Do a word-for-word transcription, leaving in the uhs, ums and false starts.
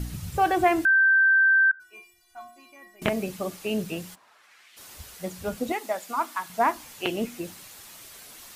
So the same is completed within the fifteen days. This procedure does not attract any fees.